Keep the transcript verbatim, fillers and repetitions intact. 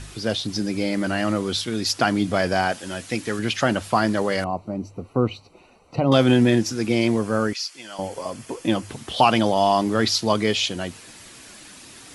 possessions in the game, and Iona was really stymied by that. And I think they were just trying to find their way in offense. The first ten, eleven minutes of the game were very, you know, uh, you know, plodding along, very sluggish. And I,